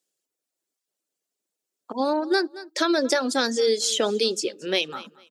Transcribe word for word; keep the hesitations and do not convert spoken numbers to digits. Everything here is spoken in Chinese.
哦，那他们这样算是兄弟姐妹吗？